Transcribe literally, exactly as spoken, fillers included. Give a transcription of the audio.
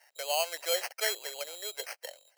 The law rejoiced greatly when he knew this thing.